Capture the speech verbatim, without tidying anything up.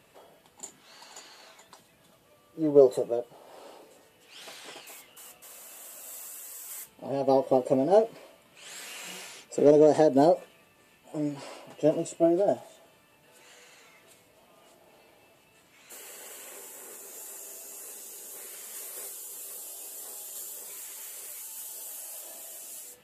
you will tip it. I have alcohol coming out, so we're going to go ahead now and gently spray this.